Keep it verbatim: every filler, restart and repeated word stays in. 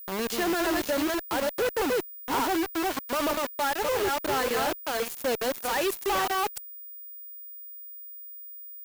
क्षमलं जन्मन अद्भुतम् अहं मम परमनाथाय